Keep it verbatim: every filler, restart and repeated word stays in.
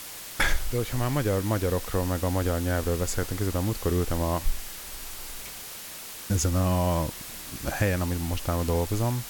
De hogyha már magyar, magyarokról, meg a magyar nyelvről beszéltünk, ezért a múltkor ültem a, ezen a helyen, amit mostanában dolgozom,